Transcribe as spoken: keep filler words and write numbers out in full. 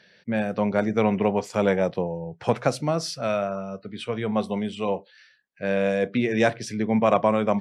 με τον καλύτερο τρόπο, θα έλεγα, το podcast μας. Το επεισόδιο μας, νομίζω, επί διάρκεισε λίγο παραπάνω, ήταν